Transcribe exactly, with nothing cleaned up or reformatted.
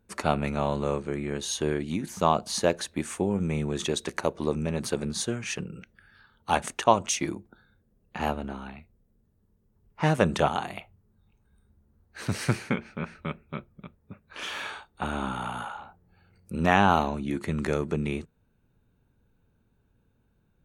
coming all over you, sir. You thought sex before me was just a couple of minutes of insertion. I've taught you, haven't I? Haven't I? Ah, now you can go beneath